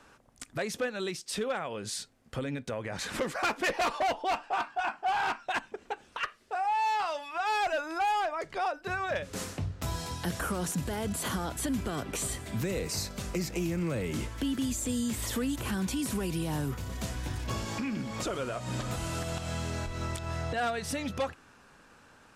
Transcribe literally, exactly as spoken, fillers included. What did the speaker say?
They spent at least two hours pulling a dog out of a rabbit hole. Oh, man, alive, I can't do it. Across beds, hearts and bucks. This is Iain Lee. B B C Three Counties Radio. Sorry about that. Now, it seems Buck...